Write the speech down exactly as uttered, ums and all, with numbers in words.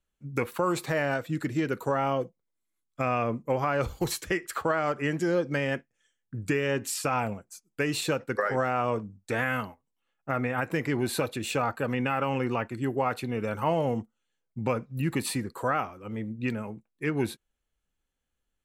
the first half, you could hear the crowd, um, Ohio State's crowd into it, man, dead silence. They shut the right. crowd down. I mean, I think it was such a shock. I mean, not only like if you're watching it at home, but you could see the crowd. I mean, you know, it was